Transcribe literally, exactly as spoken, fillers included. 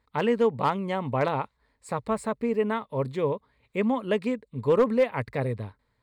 ᱟᱞᱮ ᱫᱚ ᱵᱟᱝ ᱧᱟᱢ ᱵᱟᱲᱟᱜ ᱥᱟᱯᱷᱟᱥᱟᱹᱯᱷᱤ ᱨᱮᱱᱟᱜ ᱚᱨᱡᱚ ᱮᱢᱚᱜ ᱞᱟᱹᱜᱤᱫ ᱜᱚᱨᱚᱵ ᱞᱮ ᱟᱴᱠᱟᱨ ᱮᱫᱟ ᱾